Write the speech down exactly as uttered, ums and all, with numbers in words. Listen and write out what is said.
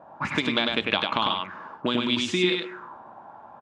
method dot com. When we see it